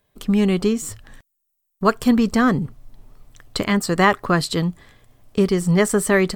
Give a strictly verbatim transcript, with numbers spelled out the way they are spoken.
communities. What can be done? To answer that question, it is necessary to